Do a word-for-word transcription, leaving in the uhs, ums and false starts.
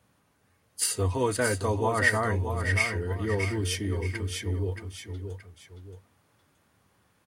此后在道光二十二年时又陆续有整修过。